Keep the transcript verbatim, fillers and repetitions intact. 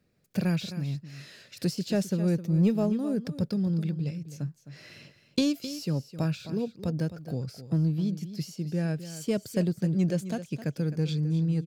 страшные, страшные, что сейчас, что сейчас его это не волнует, а потом он влюбляется. И, и все, пошло под откос. Он видит у себя все абсолютно недостатки, которые даже не имеют